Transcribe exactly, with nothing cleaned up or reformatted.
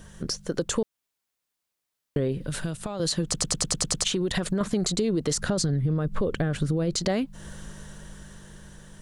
that the tour of her father's hotel, she would have nothing to do with this cousin whom I put out of the way today?